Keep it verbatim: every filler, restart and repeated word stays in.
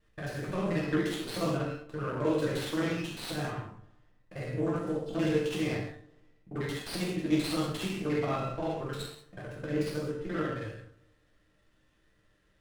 As the Conehead reached the summit, there arose a strange sound, a mournful plaintive chant, which seemed to be sung chiefly by the paupers at the base of the pyramid.